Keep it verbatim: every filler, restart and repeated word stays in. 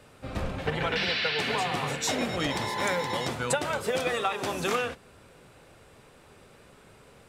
보기만 해도 했다고 치는 거에 입었어요. 자, 그럼 제일간의 라이브 검증을